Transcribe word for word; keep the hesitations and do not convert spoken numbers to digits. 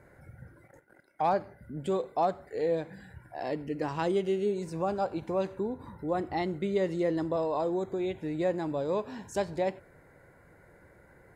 और जो और हायर डिग्री इज़ वन और equal to one and B a real number, और वो तो एक रियल नंबर हो सच दैट